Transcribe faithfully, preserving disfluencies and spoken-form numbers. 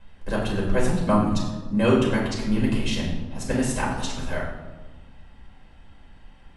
but up to the present moment, no direct communication has been established with her.